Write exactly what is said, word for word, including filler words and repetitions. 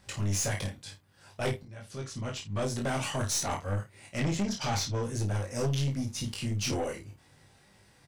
twenty-second. Like Netflix much buzzed about Heartstopper, Anything's Possible is about L G B T Q joy.